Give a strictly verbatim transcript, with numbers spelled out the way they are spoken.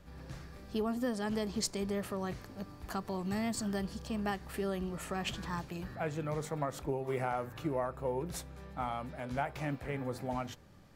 He went to the Zen Den, he stayed there for like a couple of minutes, and then he came back feeling refreshed and happy. As you notice from our school, we have Q R codes, um, and that campaign was launched